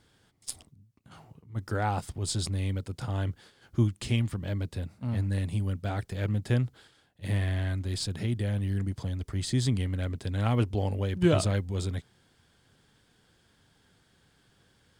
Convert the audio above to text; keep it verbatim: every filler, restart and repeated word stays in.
McGrath was his name at the time, who came from Edmonton. Mm. And then he went back to Edmonton, and they said, hey, Dan, you're going to be playing the preseason game in Edmonton. And I was blown away because yeah. I wasn't